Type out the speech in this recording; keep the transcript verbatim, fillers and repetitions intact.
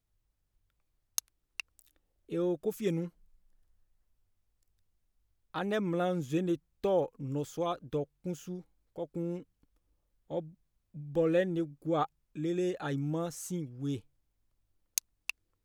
Eo kofienu anɛ mlaŋ nzuen etɔ nnɔsua dɔkusu kɔ́kʋ ɔbɔlɛ negua léle ayima sín we.